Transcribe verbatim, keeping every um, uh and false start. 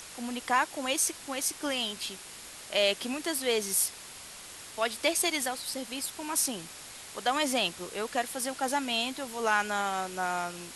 comunicar com esse, com esse cliente, é, que muitas vezes pode terceirizar o seu serviço. Como assim? Vou dar um exemplo. Eu quero fazer um casamento, eu vou lá na, na,